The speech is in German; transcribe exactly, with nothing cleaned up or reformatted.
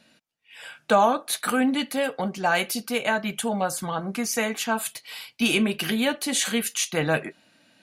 Dort gründete und leitete er die Thomas-Mann-Gesellschaft, die emigrierte Schriftsteller